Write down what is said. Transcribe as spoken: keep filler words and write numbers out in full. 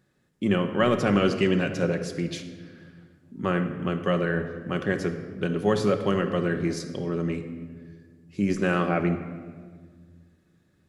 you know, around the time I was giving that TEDx speech, my my brother, my parents had been divorced at that point. My brother, he's older than me. He's now having